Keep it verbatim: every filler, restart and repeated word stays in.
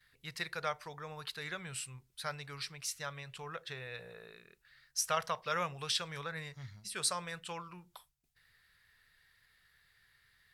yeteri kadar programa vakit ayıramıyorsun. Seninle görüşmek isteyen mentorlar, şey, startuplar var ama ulaşamıyorlar. Hani hı hı. istiyorsan mentorluk